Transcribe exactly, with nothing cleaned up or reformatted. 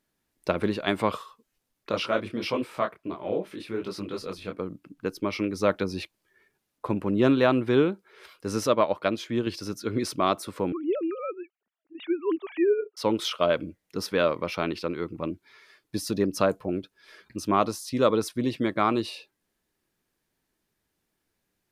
Da will ich einfach da schreibe ich mir schon Fakten auf. Ich will das und das. Also ich habe ja letztes Mal schon gesagt, dass ich komponieren lernen will. Das ist aber auch ganz schwierig, das jetzt irgendwie smart zu formulieren. Also ich, ich will so und so viele Songs schreiben. Das wäre wahrscheinlich dann irgendwann bis zu dem Zeitpunkt ein smartes Ziel. Aber das will ich mir gar nicht